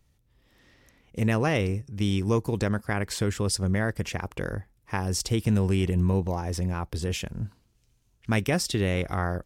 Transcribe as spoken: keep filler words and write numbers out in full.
In L A, the local Democratic Socialists of America chapter has taken the lead in mobilizing opposition. My guests today are